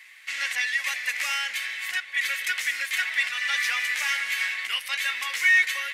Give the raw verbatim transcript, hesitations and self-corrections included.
I tell you what the plan. Stepping, stepping, stepping on the jump plan. No for them a weak, but